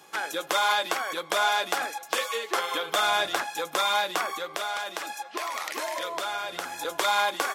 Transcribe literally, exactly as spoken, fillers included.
Your body, your body, your body, your body, your body, your body, your body.